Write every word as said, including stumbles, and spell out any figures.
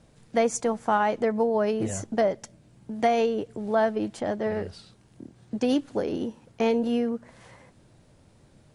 They still fight. They're boys, yeah. but they love each other yes. deeply. And you,